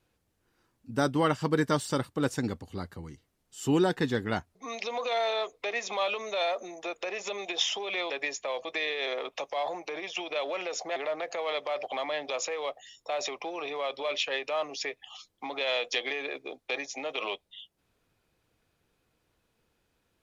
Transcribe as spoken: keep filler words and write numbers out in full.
دا دواړه خبرې تاسو سره خپل څنګه پخلا کوي؟ سوله که جګړه؟ زموږ دریز معلوم ده، د دریزم د سولې د دې ستو د تفاهم دریزو د ولس مګړه نه کوله، بعد مقنامه امضا و تاسو ټول هیوادوال شهیدان اوسه موږ جګړې دریز نه درلود.